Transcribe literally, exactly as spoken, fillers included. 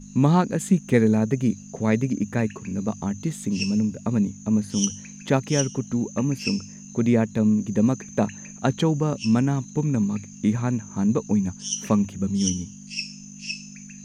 ꯃꯍꯥꯛ ꯑꯁꯤ ꯀꯦꯔꯂꯥꯗꯒꯤ ꯈ꯭ꯋꯥꯏꯗꯒꯤ ꯏꯀꯥꯏ ꯈꯨꯝꯅꯕ ꯑꯥꯔꯇꯤꯁꯠꯁꯤꯡꯒꯤ ꯃꯅꯨꯡꯗ ꯑꯃꯅꯤ ꯑꯃꯁꯨꯡ ꯆꯛꯌꯥꯔ ꯀꯨꯇꯨ ꯑꯃꯁꯨꯡ ꯀꯨꯗꯤꯌꯠꯇꯝꯒꯤꯗꯃꯛꯇ ꯑꯆꯧꯕ ꯃꯅꯥ ꯄꯨꯝꯅꯃꯛ ꯏꯍꯥꯟ ꯍꯥꯟꯕ ꯑꯣꯏꯅ ꯐꯪꯈꯤꯕ ꯃꯤꯑꯣꯏꯅꯤ꯫